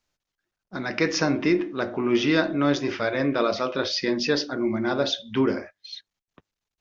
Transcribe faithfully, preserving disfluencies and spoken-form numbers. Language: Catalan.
En aquest sentit, l'ecologia no és diferent de les altres ciències anomenades dures.